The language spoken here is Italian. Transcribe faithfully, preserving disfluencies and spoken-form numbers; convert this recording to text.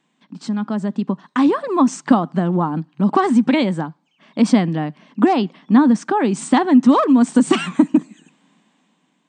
Dice una cosa tipo I almost caught that one, l'ho quasi presa. E Chandler, great, now the score is seven to almost a seven.